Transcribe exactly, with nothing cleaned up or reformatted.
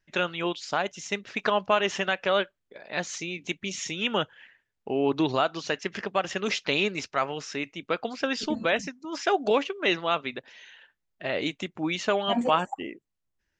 entrando em outros sites, sempre ficam aparecendo aquela, assim, tipo em cima, ou do lado do site, sempre fica aparecendo os tênis pra você, tipo, é como se eles soubessem do seu gosto mesmo, a vida. É, e tipo, isso é uma Mas eles parte.